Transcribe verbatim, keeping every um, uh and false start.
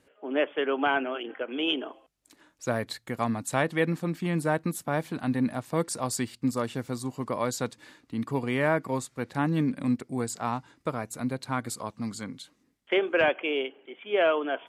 un essere umano in cammino. Seit geraumer Zeit werden von vielen Seiten Zweifel an den Erfolgsaussichten solcher Versuche geäußert, die in Korea, Großbritannien und U S A bereits an der Tagesordnung sind. Sembra che sia una